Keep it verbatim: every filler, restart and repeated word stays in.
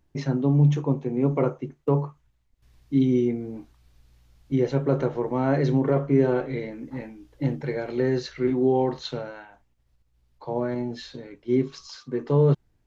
realizando mucho contenido para TikTok y, y esa plataforma es muy rápida en, en entregarles rewards, uh, coins, uh, gifts, de todo.